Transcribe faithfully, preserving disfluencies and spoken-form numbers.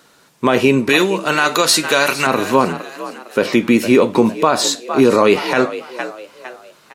Mae hi'n byw yn agos i Gaernarfon, felly bydd hi o gwmpas i roi help.